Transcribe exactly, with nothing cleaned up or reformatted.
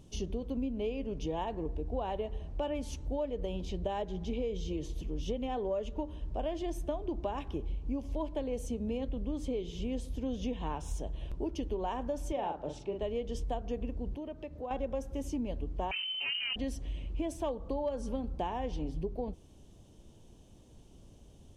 Instituto Mineiro de Agropecuária para a escolha da entidade de registro genealógico para a gestão do parque e o fortalecimento dos registros de raça. O titular da SEAPA, Secretaria de Estado de Agricultura, Pecuária e Abastecimento, Tardes, ressaltou as vantagens do controle